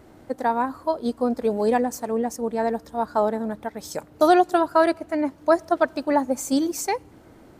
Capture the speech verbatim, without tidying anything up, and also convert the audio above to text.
de trabajo y contribuir a la salud y la seguridad de los trabajadores de nuestra región. Todos los trabajadores que estén expuestos a partículas de sílice